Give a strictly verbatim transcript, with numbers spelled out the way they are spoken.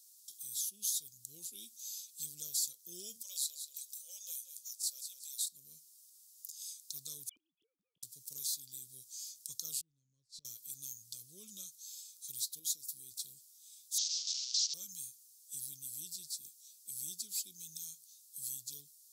Иисус, Сын Божий, являлся образом, иконой Отца Небесного. Когда ученики попросили его: покажи нам Отца, и нам довольно, Христос ответил: с вами, и вы не видите, видевший меня видел